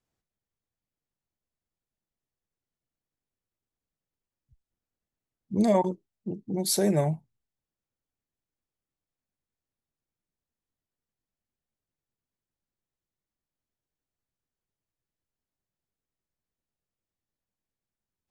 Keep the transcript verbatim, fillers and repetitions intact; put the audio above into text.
Não, não sei não.